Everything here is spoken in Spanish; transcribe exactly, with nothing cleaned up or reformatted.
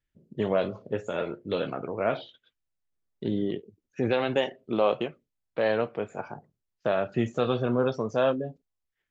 Igual está lo de madrugar y sinceramente lo odio, pero pues ajá. O sea, sí trato de ser muy responsable,